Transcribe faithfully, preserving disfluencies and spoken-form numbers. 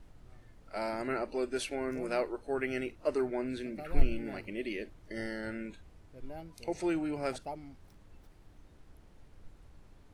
Uh, I'm going to upload this one without recording any other ones in between, like an idiot, and hopefully we will have